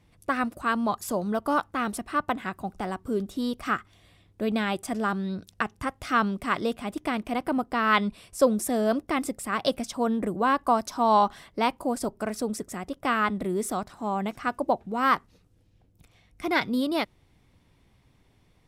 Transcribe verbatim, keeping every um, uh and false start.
ตามความเหมาะสมแล้วก็ตามสภาพปัญหาของแต่ละพื้นที่ค่ะโดยนายชลัมอัฏฐธรรมค่ะเลขาธิการคณะกรรมการส่งเสริมการศึกษาเอกชนหรือว่ากช.และโฆษกกระทรวงศึกษาธิการหรือสท.นะคะก็บอกว่าขณะนี้เนี่ย